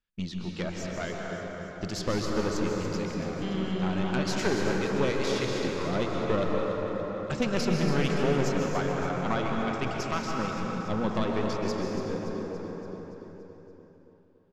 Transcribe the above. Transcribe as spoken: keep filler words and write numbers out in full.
musical guests about the disposability of music now. And, it, and it's true, like, the way it's shifted, right? But I think there's something really formative about that, and I, I think it's fascinating. I want to dive into this with you.